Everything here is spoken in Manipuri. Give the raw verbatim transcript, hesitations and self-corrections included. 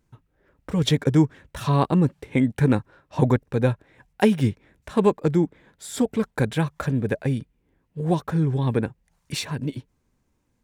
ꯄ꯭ꯔꯣꯖꯦꯛ ꯑꯗꯨ ꯊꯥ ꯑꯃ ꯊꯦꯡꯊꯅ ꯍꯧꯒꯠꯄꯗ ꯑꯩꯒꯤ ꯊꯕꯛ ꯑꯗꯨ ꯁꯣꯛꯂꯛꯀꯗ꯭ꯔꯥ ꯈꯟꯕꯗ ꯑꯩ ꯋꯥꯈꯜ ꯋꯥꯕꯅ ꯏꯁꯥ ꯅꯤꯛꯏ꯫